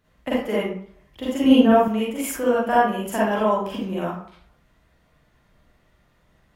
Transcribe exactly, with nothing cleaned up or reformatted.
Ydyn, rydyn ni'n ofni disgwyl amdani tan ar ôl cinio.